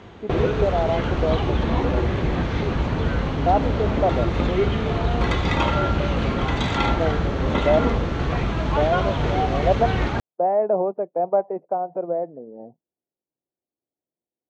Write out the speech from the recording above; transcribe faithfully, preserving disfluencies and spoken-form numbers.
मतलब बैड हो सकता है बट इसका आंसर बैड नहीं है।